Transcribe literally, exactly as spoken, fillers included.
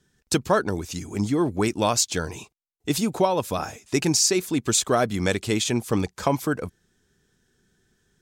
to partner with you in your weight loss journey. If you qualify, they can safely prescribe you medication from the comfort of